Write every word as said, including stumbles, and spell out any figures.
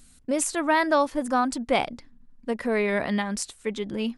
Mister Randolph has gone to bed, the courier announced frigidly.